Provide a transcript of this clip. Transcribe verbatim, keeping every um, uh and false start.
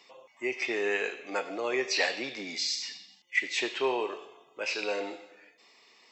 یک مبنای جدیدی است که چطور مثلا